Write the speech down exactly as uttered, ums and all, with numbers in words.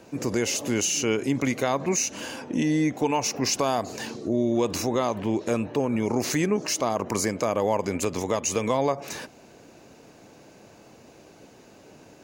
destes implicados, e connosco está o advogado António Rufino, que está a representar a Ordem dos Advogados de Angola.